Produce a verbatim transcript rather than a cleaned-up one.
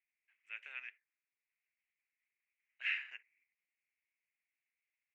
Zaten hani